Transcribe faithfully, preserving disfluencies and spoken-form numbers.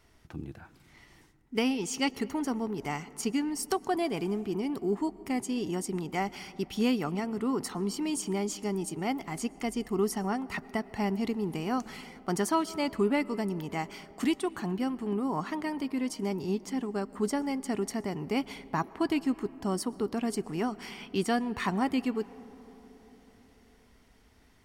듭니다. 네, 이 시각 교통정보입니다. 지금 수도권에 내리는 비는 오후까지 이어집니다. 이 비의 영향으로 점심이 지난 시간이지만 아직까지 도로 상황 답답한 흐름인데요. 먼저 서울 시내 돌발 구간입니다. 구리 쪽 강변북로 한강대교를 지난 일 차로가 고장난 차로 차단돼 마포대교부터 속도 떨어지고요. 이전 방화대교부터